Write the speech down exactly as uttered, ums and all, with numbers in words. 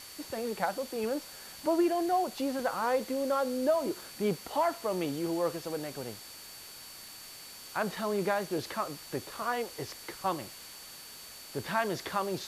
He's saying to cast out demons, but we don't know. Jesus said, I do not know you. Depart from me, you who workers of iniquity. I'm telling you guys, there's the time is coming. The time is coming